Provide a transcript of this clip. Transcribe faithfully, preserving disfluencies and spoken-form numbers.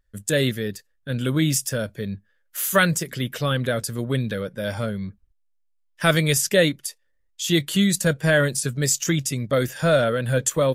David and Louise Turpin frantically climbed out of a window at their home. Having escaped, she accused her parents of mistreating both her and her twelve